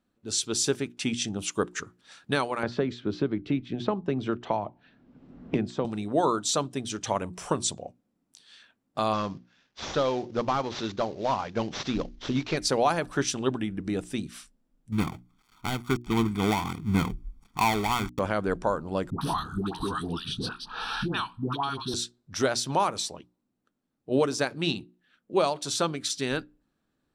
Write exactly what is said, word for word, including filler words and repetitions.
the specific teaching of Scripture. Now, when I say specific teaching, some things are taught in so many words, some things are taught in principle. Um, so the Bible says don't lie, don't steal. So you can't say, well, I have Christian liberty to be a thief. No. I have Christian liberty to lie. No. All liars will have their part in the lake of fire. Now, the Bible says dress modestly. Well, what does that mean? Well, to some extent,